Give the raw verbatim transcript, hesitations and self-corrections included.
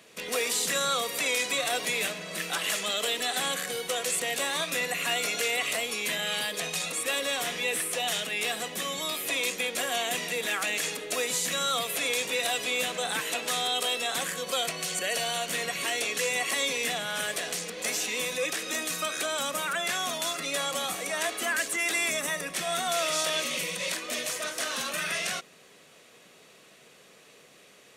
والشوفي بأبيض أحمر أخضر سلام الحي لحيانا سلام يسار يهطوفي بمد العين والشوفي بأبيض أحمر أخضر سلام الحي لحيانا تشيلك بالفخار عيون يا راية تعتليها الكون.